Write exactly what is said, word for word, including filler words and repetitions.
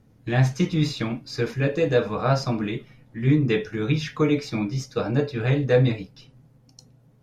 L'institution se flattait d'avoir rassemblé l'une des plus riches collections d'histoire naturelle d'Amérique.